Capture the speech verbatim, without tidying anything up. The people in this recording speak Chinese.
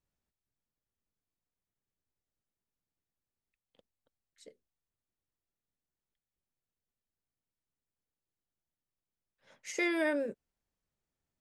是是